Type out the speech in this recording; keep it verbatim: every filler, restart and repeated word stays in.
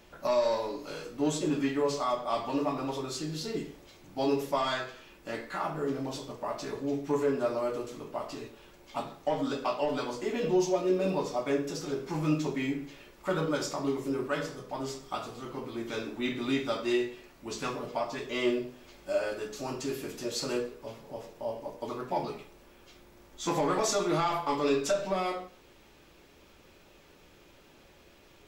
Uh, those individuals are, are bona fide members of the C D C, bona fide uh, card-bearing members of the party who proven their loyalty to the party at all, at all levels. Even those who are new members have been tested and proven to be credibly established within the ranks of the party's architectural belief, and we believe that they will stand for the party in uh, the twenty fifteen Senate of, of, of, of the Republic. So for River State, we have Anthony Tepler,